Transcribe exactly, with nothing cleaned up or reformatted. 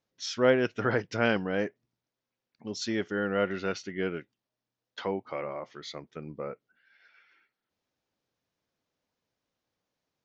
It's right at the right time, right? We'll see if Aaron Rodgers has to get a toe cut off or something, but